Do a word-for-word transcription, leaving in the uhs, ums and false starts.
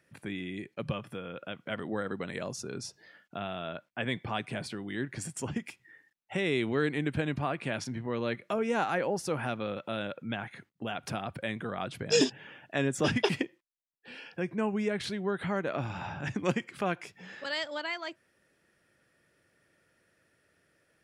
the above the uh, where everybody else is. Uh, I think podcasts are weird because it's like, hey, we're an independent podcast, and people are like, oh yeah, I also have a, a Mac laptop and GarageBand, and it's like, like no, we actually work hard. Uh, like fuck. What I what I like.